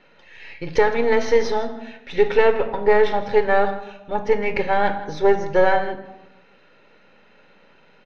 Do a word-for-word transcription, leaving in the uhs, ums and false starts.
Il termine la saison, puis le club engage l'entraîneur monténégrin Zvezdan